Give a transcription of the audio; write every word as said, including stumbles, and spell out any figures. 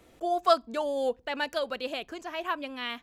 กูฝึกอยู่แต่มันเกิดอุบัติเหตุขึ้นจะให้ทำยังไง